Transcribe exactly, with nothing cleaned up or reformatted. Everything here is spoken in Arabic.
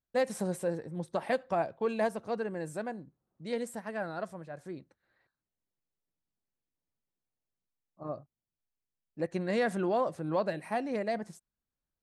لا تس- مستحقه كل هذا القدر من الزمن؟ دي لسه حاجه هنعرفها، مش عارفين. اه. لكن هي في الوضع في الوضع الحالي هي لعبه تستحق.